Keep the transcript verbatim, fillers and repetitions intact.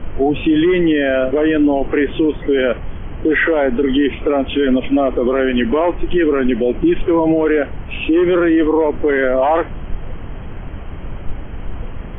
усиление военного присутствия США и других стран-членов НАТО в районе Балтики, в районе Балтийского моря, севера Европы, Арктики.